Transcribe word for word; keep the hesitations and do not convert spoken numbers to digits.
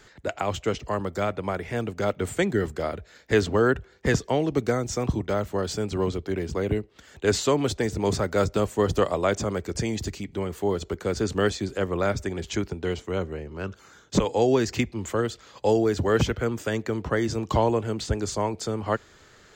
the outstretched arm of God, the mighty hand of God, the finger of God, his word, his only begotten son who died for our sins, rose up three days later. There's so much things the Most High God's done for us throughout our lifetime and continues to keep doing for us because his mercy is everlasting and his truth endures forever. Amen. So always keep him first. Always worship him, thank him, praise him, call on him, sing a song to him. Heart